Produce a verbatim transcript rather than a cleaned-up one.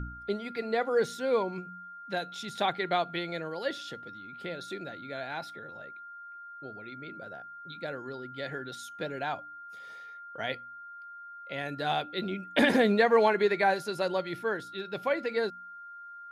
And you can never assume that she's talking about being in a relationship with you. You can't assume that. You got to ask her, like, well, what do you mean by that? You got to really get her to spit it out, right? And uh, and you, you never want to be the guy that says, I love you first. The funny thing is,